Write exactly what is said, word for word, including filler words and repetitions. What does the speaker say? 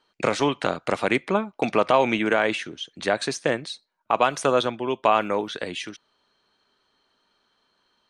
Resulta preferible completar o millorar eixos ja existents abans de desenvolupar nous eixos.